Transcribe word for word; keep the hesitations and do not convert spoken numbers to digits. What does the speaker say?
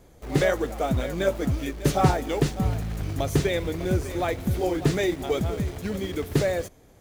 Marathon, I never get tired. My stamina's like Floyd Mayweather. You need a fast